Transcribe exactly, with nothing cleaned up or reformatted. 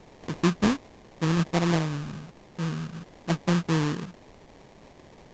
de una forma eh, bastante